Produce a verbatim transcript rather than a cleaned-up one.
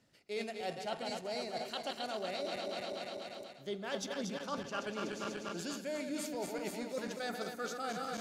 In a Japanese way, in a katakana way, they magically become Japanese. This is very useful for if you go to Japan for the first time.